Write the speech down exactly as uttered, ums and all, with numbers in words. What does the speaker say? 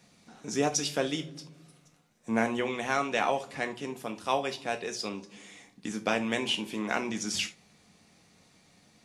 Sie hat sich verliebt in einen jungen Herrn, der auch kein Kind von Traurigkeit ist, und diese beiden Menschen fingen an, dieses